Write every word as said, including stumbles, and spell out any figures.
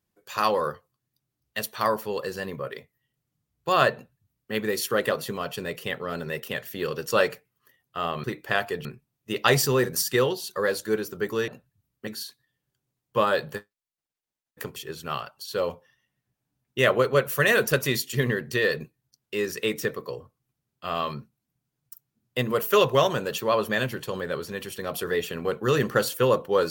power as powerful as anybody, but maybe they strike out too much and they can't run and they can't field. It's like um, complete package. The isolated skills are as good as the big league makes, but the is not. So yeah, what, what Fernando Tatis Junior did is atypical. Um, and what Philip Wellman, the Chihuahuas manager, told me that was an interesting observation. What really impressed Philip was